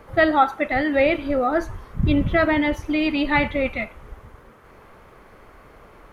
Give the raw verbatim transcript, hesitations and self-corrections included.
Hospital where he was intravenously rehydrated.